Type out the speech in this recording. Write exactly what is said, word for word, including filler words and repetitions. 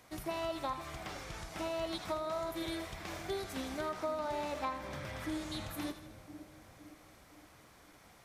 星が抵抗する無事の声だ。秘密